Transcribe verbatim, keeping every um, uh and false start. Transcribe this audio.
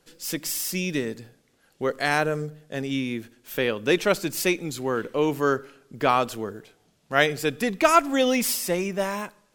succeeded where Adam and Eve failed. They trusted Satan's word over God's word, right? He said, did God really say that?